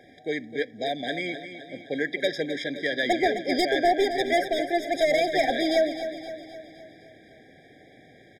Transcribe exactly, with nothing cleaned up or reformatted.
कोई बामानी political solution किया जाए। ये तो वो भी अपने प्रेस कॉन्फ्रेंस में कह रहे हैं कि अभी ये